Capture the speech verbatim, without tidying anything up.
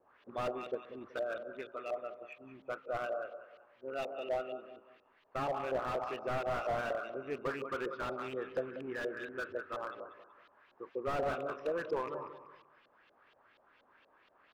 हमारी तकलीफ है, मुझे फलाना दुश्मनी करता है, मेरा फलानी काम मेरे हाथ से जा रहा है, मुझे बड़ी परेशानी है, तंगी है, जिल्लत है, कहाँ जाए। तो खुदा रहमत करे तो ना